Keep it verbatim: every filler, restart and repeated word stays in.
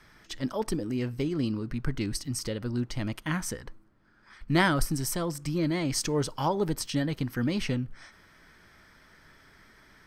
and ultimately a valine would be produced instead of a glutamic acid. Now, since a cell's D N A stores all of its genetic information,